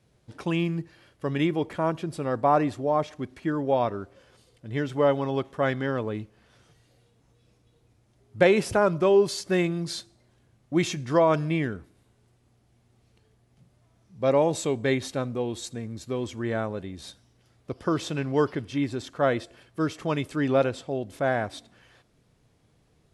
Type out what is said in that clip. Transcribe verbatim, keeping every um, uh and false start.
clean from an evil conscience, and our bodies washed with pure water. And here's where I want to look primarily. Based on those things, we should draw near. But also based on those things, those realities, the person and work of Jesus Christ. Verse twenty-three, let us hold fast